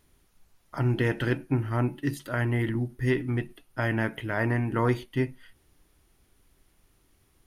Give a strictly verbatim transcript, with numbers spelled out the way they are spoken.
An der dritten Hand ist eine Lupe mit einer kleinen Leuchte.